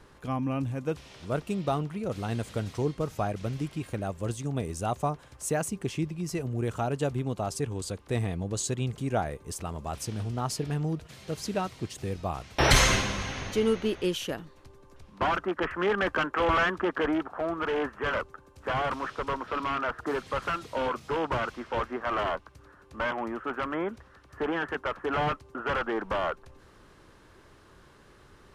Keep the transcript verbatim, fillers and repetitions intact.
Kamran Haider. Working boundary और line of control पर फायरबंदी की खिलाफ वर्जियों में इजाफा, सियासी कशीदगी से अमूर खारजा भी मुतासिर हो सकते हैं, मुबस्सरीन की राय। इस्लामाबाद से मैं हूं नासिर महमूद, तफसीलात कुछ देर बाद। जनूबी एशिया, भारतीय कश्मीर में कंट्रोल लाइन के करीब खून रेज झड़प, चार मुश्तबा मुसलमान अस्करियत पसंद और दो भारतीय फौजी हलाक। मैं हूं यूसुफ जमील, सीरिया से तफसीलात जरा देर बाद।